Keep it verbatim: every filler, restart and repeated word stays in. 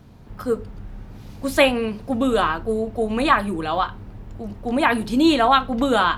คือกูเซ็งกูเบื่อกูกูไม่อยากอยู่แล้วอ่ะกูกูไม่อยากอยู่ที่นี่แล้วอ่ะกูเบื่อ